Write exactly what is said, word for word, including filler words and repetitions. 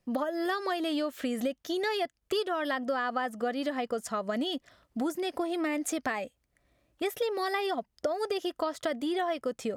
बल्ल मैले यो फ्रिजले किन यति डरलाग्दो आवाज गरिरहेको छ भनी बुझ्ने कोही मान्छे पाएँ। यसले मलाई हप्तौँदेखि कष्ट दिइरहेको थियो!